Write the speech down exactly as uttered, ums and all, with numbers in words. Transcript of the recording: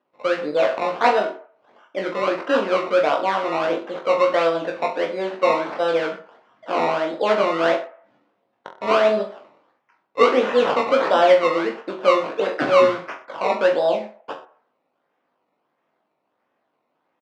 Or you get all kind of in the grand scheme of good at Yamamite discovered Ireland a couple of years ago and started on ordering it. And it was such a sigh of relief because it was comparable